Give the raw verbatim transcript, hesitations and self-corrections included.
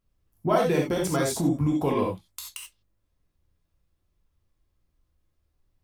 Why dem paint my school blue color?